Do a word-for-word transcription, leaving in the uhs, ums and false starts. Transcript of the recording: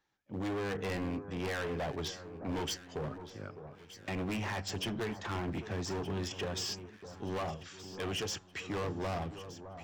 we were in the area that was most poor. Yeah. And we had such a great time because it was just love. It was just pure love.